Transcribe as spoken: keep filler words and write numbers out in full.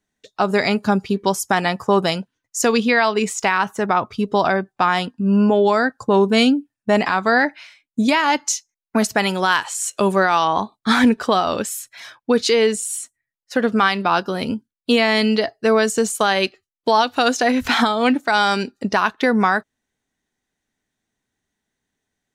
of their income people spend on clothing. So we hear all these stats about people are buying more clothing than ever, yet we're spending less overall on clothes, which is sort of mind-boggling. And there was this like blog post I found from Doctor Mark